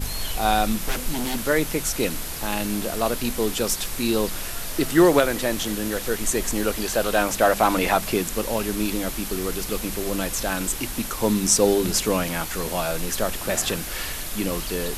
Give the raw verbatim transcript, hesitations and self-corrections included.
Um, but you need very thick skin, and a lot of people just feel, if you're well-intentioned and you're thirty-six and you're looking to settle down, start a family, have kids, but all you're meeting are people who are just looking for one-night stands, it becomes soul-destroying after a while, and you start to question, you know, the,